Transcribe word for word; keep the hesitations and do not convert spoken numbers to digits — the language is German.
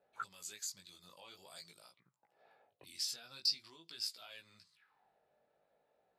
Komma sechs Millionen Euro eingeladen. Die Sanity Group ist ein